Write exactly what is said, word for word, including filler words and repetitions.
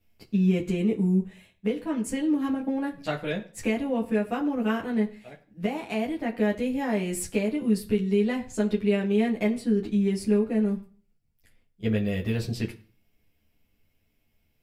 i denne uge. Velkommen til, Mohammad Rona. Tak for det. Skatteordfører for Moderaterne. Tak. Hvad er det, der gør det her skatteudspil lilla, som det bliver mere end antydet i sloganet? Jamen, det er der sådan set